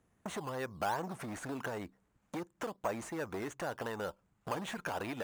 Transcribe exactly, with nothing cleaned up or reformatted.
ആവശ്യമായ ബാങ്ക് ഫീസുകൾക്കായി എത്ര പൈസയാ വേസ്റ്റ് ആക്കണേന്ന് മനുഷ്യർക്ക് അറിയില്ല.